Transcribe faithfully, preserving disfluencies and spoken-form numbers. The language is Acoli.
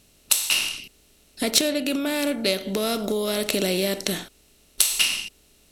Acholi gimaro dek boo agura ki layata.